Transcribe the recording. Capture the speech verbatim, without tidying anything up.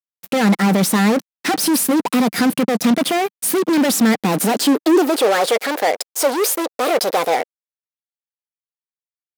on either side, helps you sleep at a comfortable temperature. Sleep Number smart beds let you individualize your comfort, so you sleep better together.